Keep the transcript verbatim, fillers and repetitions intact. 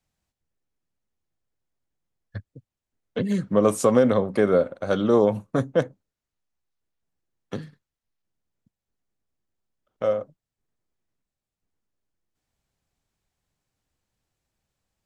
ملصمينهم كده، هلو. آه.